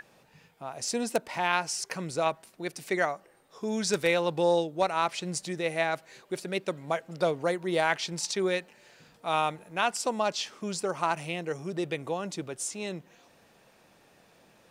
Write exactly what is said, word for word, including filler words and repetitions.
Uh, as soon as the pass comes up, we have to figure out who's available, what options do they have. We have to make the, the right reactions to it. Um, not so much who's their hot hand or who they've been going to, but seeing